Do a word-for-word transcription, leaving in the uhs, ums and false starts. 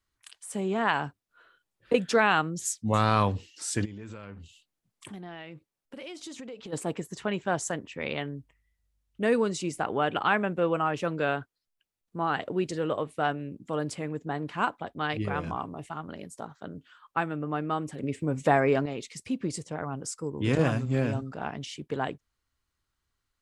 So yeah, big drams. Wow, silly Lizzo. I know, but it is just ridiculous. Like, it's the twenty-first century and no one's used that word. Like, I remember when I was younger, my we did a lot of um volunteering with MenCap, like my yeah. grandma and my family and stuff, and I remember my mum telling me from a very young age, because people used to throw it around at school all the yeah, time when yeah. we were younger, and she'd be like,